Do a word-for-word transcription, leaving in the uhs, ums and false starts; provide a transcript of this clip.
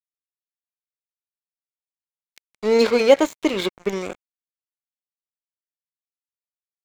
Нихуя ты стрижек, блин.